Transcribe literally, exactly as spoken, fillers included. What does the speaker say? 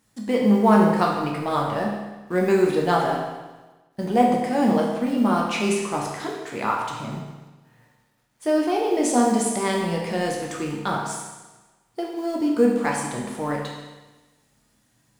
bitten one company commander, removed another, and led the colonel a three-mile chase across country after him. So if any misunderstanding occurs between us, there will be good precedent for it.